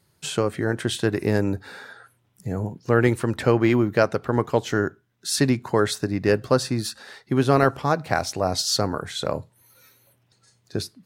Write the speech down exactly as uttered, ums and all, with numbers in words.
So if you're interested in, you know, learning from Toby, we've got the Permaculture City course that he did. Plus he's, he was on our podcast last summer. So just